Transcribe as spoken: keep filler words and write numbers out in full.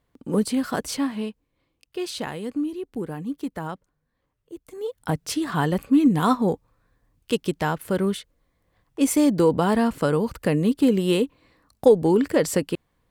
مجھے خدشہ ہے کہ شاید میری پرانی کتاب اتنی اچھی حالت میں نہ ہو کہ کتاب فروش اسے دوبارہ فروخت کرنے کے لیے قبول کر سکے۔